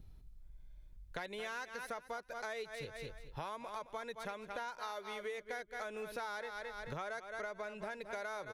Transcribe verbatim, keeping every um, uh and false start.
कन्याक शपथ अछि, हम अपन क्षमता आ विवेकक अनुसार घरक प्रबंधन करब।